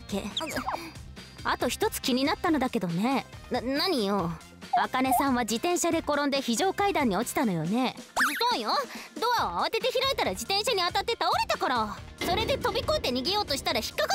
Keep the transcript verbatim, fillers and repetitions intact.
け。あと一つ気になったのだけどね。な、何よ。あかねさんは自転車で転んで非常階段に落ちたのよね。そうよ。ドアを慌てて開いたら自転車に当たって倒れたから。それで飛び越えて逃げようとしたら引っかか